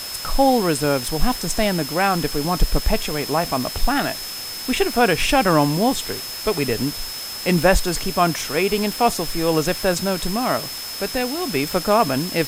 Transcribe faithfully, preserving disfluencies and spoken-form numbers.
Coal reserves will have to stay in the ground if we want to perpetuate life on the planet. We should have heard a shudder on Wall Street, but we didn't. Investors keep on trading in fossil fuel as if there's no tomorrow, but there will be for carbon if